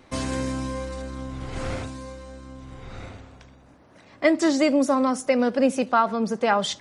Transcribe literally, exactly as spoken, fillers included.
Antes de irmos ao nosso tema principal, vamos até aos